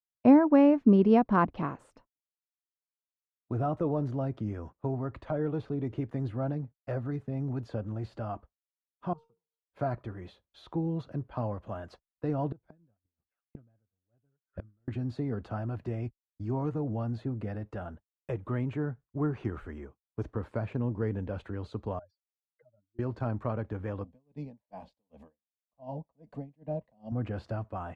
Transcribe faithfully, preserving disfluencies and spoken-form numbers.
Airwave Media Podcast. Without the ones like you, who work tirelessly to keep things running, everything would suddenly stop. Hospitals, factories, schools, and power plants, they all depend on you. No matter the weather, emergency, or time of day, you're the ones who get it done. At Grainger, we're here for you with professional-grade industrial supplies. Real-time product availability and fast delivery. Call, click Grainger dot com, or just stop by.